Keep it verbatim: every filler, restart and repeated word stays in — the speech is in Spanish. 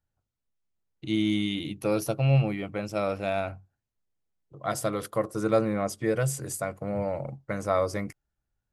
y, y todo está como muy bien pensado, o sea, hasta los cortes de las mismas piedras están como pensados en